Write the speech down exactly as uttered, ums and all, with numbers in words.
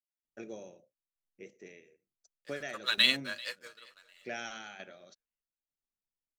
algo este, fuera de lo común. Es de otro planeta. Claro.